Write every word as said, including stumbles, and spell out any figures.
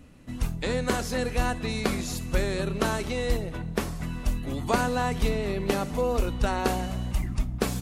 Ένας εργάτης πέρναγε, κουβάλαγε μια πόρτα